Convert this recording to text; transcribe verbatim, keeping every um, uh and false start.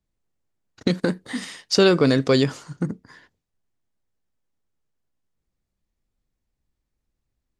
Solo con el pollo.